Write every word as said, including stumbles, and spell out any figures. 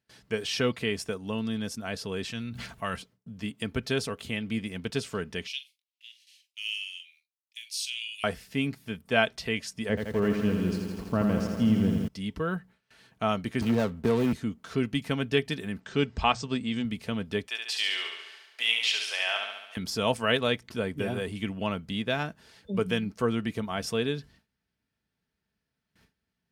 that showcase that loneliness and isolation are the impetus or can be the impetus for addiction. And so I think that that takes the exploration of this premise even deeper, um, because you have Billy who could become addicted and could possibly even become addicted to being Shazam himself, right? Like, like yeah. that, that he could want to be that, but then further become isolated.